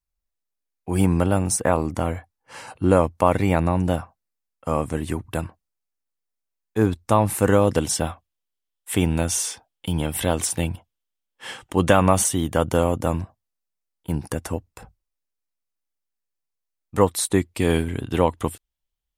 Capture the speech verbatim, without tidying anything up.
och himmelens eldar löpa renande över jorden. Utan förödelse finnes ingen frälsning. På denna sida döden inte ett hopp. Brottstycke ur Drakprofeten.